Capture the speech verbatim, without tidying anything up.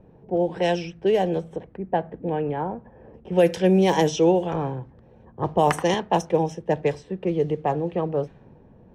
pour rajouter à notre circuit patrimonial qui va être mis à jour en, en passant parce qu'on s'est aperçu qu'il y a des panneaux qui ont besoin